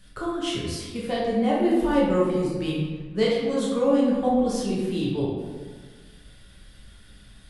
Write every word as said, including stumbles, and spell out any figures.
Conscious, he felt in every fibre of his being that he was growing hopelessly feeble.